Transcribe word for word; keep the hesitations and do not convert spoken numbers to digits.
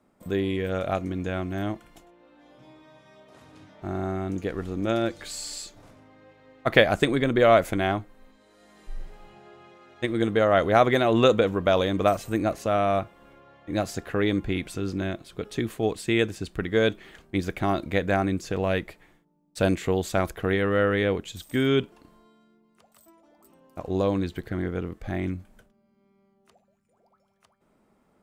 the uh, admin down now. And get rid of the mercs. Okay, I think we're going to be alright for now. I think we're going to be alright. We have again a little bit of rebellion, but that's I think that's our... I think that's the Korean peeps, isn't it? So we've got two forts here. This is pretty good. Means they can't get down into, like, central South Korea area, which is good. That loan is becoming a bit of a pain.